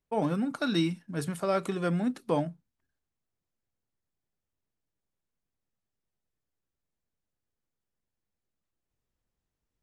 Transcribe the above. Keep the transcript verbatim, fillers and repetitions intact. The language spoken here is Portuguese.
Bom, eu nunca li, mas me falaram que o livro é muito bom.